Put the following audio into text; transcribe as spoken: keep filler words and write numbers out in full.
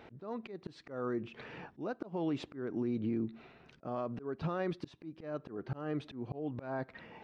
Don't get discouraged. Let the Holy Spirit lead you. Uh, there were times to speak out. There were times to hold back.